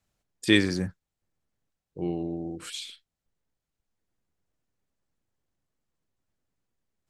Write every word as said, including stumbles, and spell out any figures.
Sí, sí, sí. Uf.